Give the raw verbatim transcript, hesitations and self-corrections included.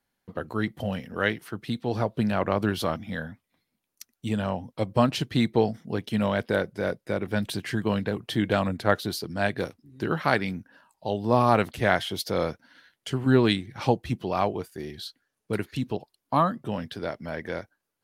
a great point, right? For people helping out others on here, you know, a bunch of people like, you know, at that, that, that event that you're going out to down in Texas, the Mega, they're hiding a lot of cash just to, to really help people out with these. But if people aren't going to that Mega,